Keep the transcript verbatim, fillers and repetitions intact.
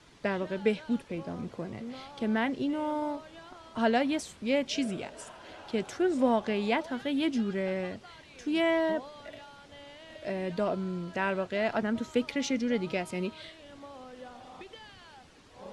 در واقع بهبود پیدا میکنه که من اینو حالا یه, یه چیزی است که توی واقعیت آخه یه جوره، توی در واقع آدم تو فکرش یه جوره دیگه است. یعنی